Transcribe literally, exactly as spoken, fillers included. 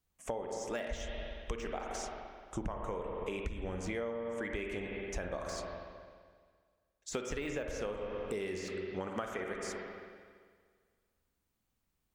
forward slash ButcherBox. Coupon code A P ten, free bacon, ten bucks. So today's episode is one of my favorites.